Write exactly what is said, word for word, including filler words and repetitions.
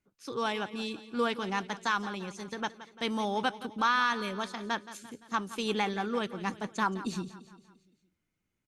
รวยแบบมีรวยกว่างานประจำอะไรเงี้ยฉันจะแบบไปโม้แบบทุกบ้านเลยว่าฉันแบบทำฟรีแลนซ์แล้วรวยกว่างานประจำอีก